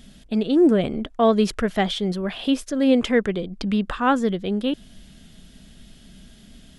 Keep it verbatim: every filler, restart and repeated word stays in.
In England, all these professions were hastily interpreted to be positive engagement.